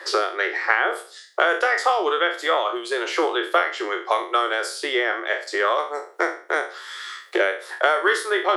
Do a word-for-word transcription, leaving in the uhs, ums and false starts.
certainly have. Uh, Dax Harwood of F T R, who's in a short-lived faction with Punk known as C M F T R. Okay. Uh, recently posted